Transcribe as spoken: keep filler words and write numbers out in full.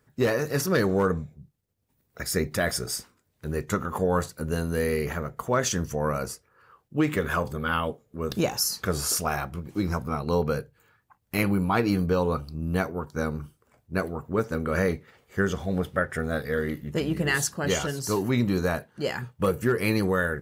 Yeah, if somebody were to, like, say, Texas, and they took a course, and then they have a question for us, we can help them out with, yes, because of slab, we can help them out a little bit, and we might even be able to network them, network with them. Go, hey, here's a home inspector in that area you that can you can use. Ask questions. Yes, so we can do that. Yeah, but if you're anywhere